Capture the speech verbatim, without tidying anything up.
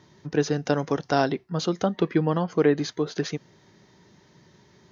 presentano portali, ma soltanto più monofore disposte simmetricamente.